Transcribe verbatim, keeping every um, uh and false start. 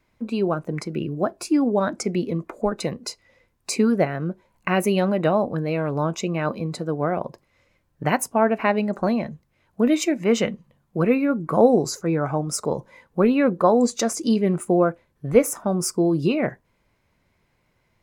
do you want them to be? What do you want to be important to them as a young adult when they are launching out into the world? That's part of having a plan. What is your vision? What are your goals for your homeschool? What are your goals just even for this homeschool year?